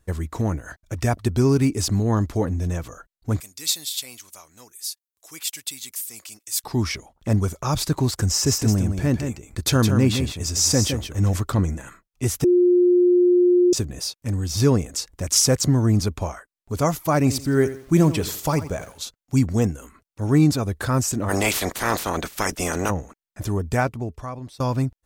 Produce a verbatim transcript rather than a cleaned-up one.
every corner, adaptability is more important than ever. When conditions change without notice, quick strategic thinking is crucial. And with obstacles consistently impending, impending determination, determination is essential, essential in overcoming them. It's the decisiveness and resilience that sets Marines apart. With our fighting spirit, we don't just fight battles, we win them. Marines are the constant our nation counts on to fight the unknown. And through adaptable problem solving,